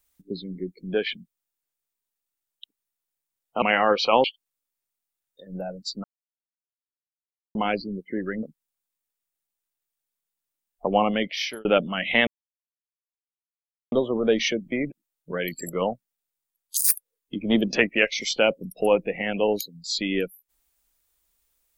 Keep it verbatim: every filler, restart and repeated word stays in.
is in good condition. On my R S L, and that it's not compromising the three ring. I want to make sure that my handles are where they should be, ready to go. You can even take the extra step and pull out the handles and see if